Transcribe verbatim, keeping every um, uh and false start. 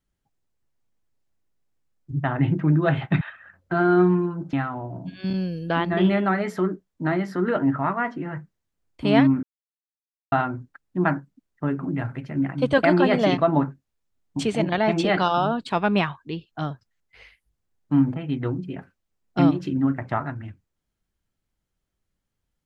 Nào đến thú nuôi. Ờm, mèo. Ừm, đoán Nói, nếu đi. nói đến số nói đến số lượng thì khó quá chị ơi. Thế á? Ừm, vâng, nhưng mà thôi cũng được, cái chấp nhận Thế đi. thôi cứ Em nghĩ coi như là chị là có một. chị sẽ em nói là em nghĩ chị là có chó và mèo đi. Ờ. ừm, thế thì đúng chị ạ. Em nghĩ Ờ. chị nuôi cả chó cả mèo.